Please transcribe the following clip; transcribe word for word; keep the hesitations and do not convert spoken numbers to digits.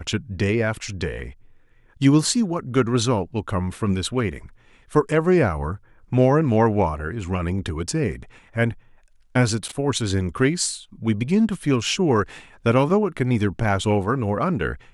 it day after day, you will see what good result will come from this waiting. For every hour, more and more water is running to its aid, and as its forces increase, we begin to feel sure that although it can neither pass over nor under,